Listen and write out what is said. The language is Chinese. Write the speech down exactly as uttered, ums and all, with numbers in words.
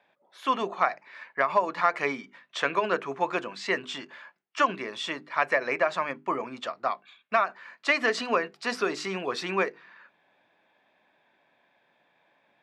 速度快，然后它可以成功的突破各种限制，重点是它在雷达上面不容易找到。那这则新闻之所以吸引我，是因为